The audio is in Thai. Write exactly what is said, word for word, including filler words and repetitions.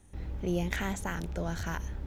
เลี้ยงค่ะสามตัวค่ะ